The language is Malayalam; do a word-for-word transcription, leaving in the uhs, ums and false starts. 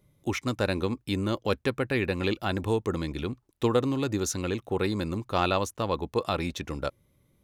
ഉഷ്ണതരംഗം ഇന്ന് ഒറ്റപ്പെട്ട ഇടങ്ങളിൽ അനുഭവപ്പെടുമെങ്കിലും തുടർന്നുള്ള ദിവസങ്ങളിൽ കുറയുമെന്നും കാലാവസ്ഥാ വകുപ്പ് അറിയിച്ചിട്ടുണ്ട്.